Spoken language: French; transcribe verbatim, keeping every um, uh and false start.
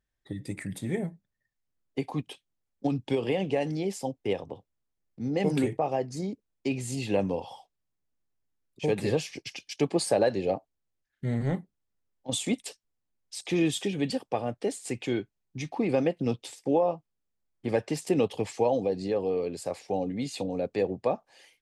T'es t'es cultivé, hein. Écoute, on ne peut rien gagner sans perdre. Même Ok, le paradis exige la mort. Tu vois, ok. déjà, je, je- je te pose ça là déjà. Mhm. Ensuite, ce que, ce que je veux dire par un test, c'est que du coup, il va mettre notre foi, il va tester notre foi, on va dire euh, sa foi en lui, si on la perd ou pas.